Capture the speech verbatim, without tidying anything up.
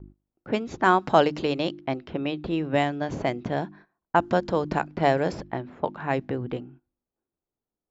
Queenstown Polyclinic and Community Wellness Centre, Upper Toh Tuck Terrace and Fook High Building.